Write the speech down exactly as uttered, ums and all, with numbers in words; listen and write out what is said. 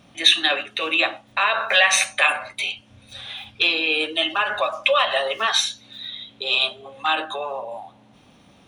Es una victoria aplastante. Eh, en el marco actual, además, en un marco